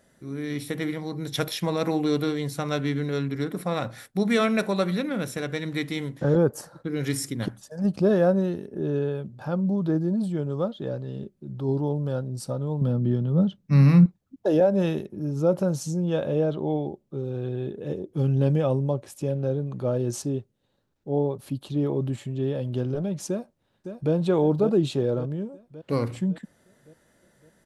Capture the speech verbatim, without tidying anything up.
E, İşte ne bileyim burada çatışmaları oluyordu, insanlar birbirini öldürüyordu falan. Bu bir örnek olabilir mi mesela benim dediğim Evet. türün riskine? Kesinlikle yani e, hem bu dediğiniz yönü var yani doğru olmayan, insani olmayan bir yönü var. Hı hı. Yani e, zaten sizin ya eğer o e, e, önlemi almak isteyenlerin gayesi o fikri, o düşünceyi engellemekse bence orada da işe yaramıyor. Doğru. Çünkü